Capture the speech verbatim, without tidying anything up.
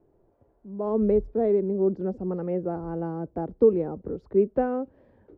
Bon vespre i benvinguts una setmana més a la tertúlia proscrita.